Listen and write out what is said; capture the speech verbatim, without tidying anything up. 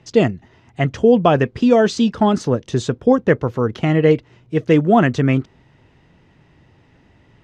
in and told by the P R C consulate to support their preferred candidate if they wanted to maintain